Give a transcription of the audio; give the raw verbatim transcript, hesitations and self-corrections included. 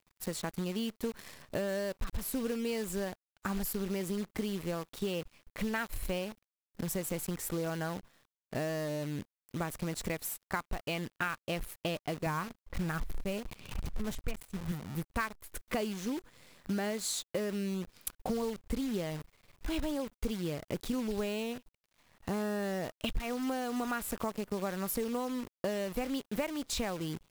não sei se já tinha dito. Uh, pá, para sobremesa, há uma sobremesa incrível que é Knafe, não sei se é assim que se lê ou não. Uh, basicamente escreve-se K N A F E H, Knafe. É uma espécie de, de tarte de queijo, mas um, com aletria. Não é bem aletria, aquilo é... Uh, epá, é uma, uma massa qualquer que agora não sei o nome. uh, vermi, Vermicelli